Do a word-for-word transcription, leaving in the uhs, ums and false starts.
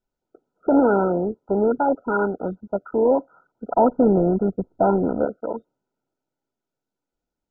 Similarly, the nearby town of Zakul was also named with a spelling reversal.